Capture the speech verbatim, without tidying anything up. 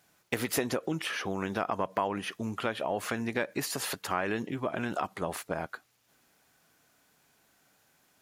Effizienter und schonender, aber baulich ungleich aufwendiger ist das Verteilen über einen Ablaufberg.